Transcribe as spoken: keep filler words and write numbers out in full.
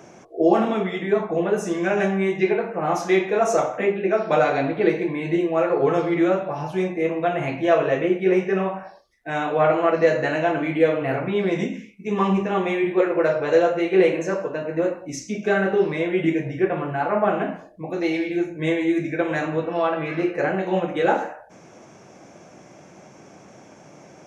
ඕනම වීඩියෝ කොහොමද සිංහල ලැන්ග්වේජ් එකට ට්‍රාන්ස්ලේට් කරලා සබ්ටයිටල් එකක් බලාගන්න කියලා. ඉතින් මේ දේෙන් ඔයාලට ඕන වීඩියෝ එකක් පහසුවෙන් තේරුම් ගන්න හැකියාව ලැබෙයි කියලා හිතනවා. ඔයාලට මොනවද දෙයක් දැනගන්න වීඩියෝ එක නැරඹීමේදී. ඉතින් මම හිතනවා මේ වීඩියෝ වලට ගොඩක් වැදගත් වෙයි කියලා. ඒක නිසා පොතකදීවත් ස්කිප් කරන්න නැතුව මේ වීඩියෝ එක දිගටම නරඹන්න. මොකද මේ වීඩියෝ මේ වීඩියෝ එක දිගටම නරඹුවොත් ඔයාලට මේ දේ කරන්නේ කොහොමද කියලා